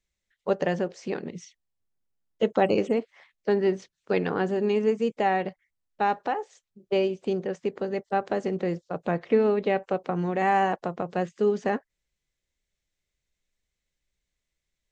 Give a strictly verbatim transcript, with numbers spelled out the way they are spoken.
otras opciones. ¿Te parece? Entonces, bueno, vas a necesitar papas de distintos tipos de papas, entonces papa criolla, papa morada, papa pastusa.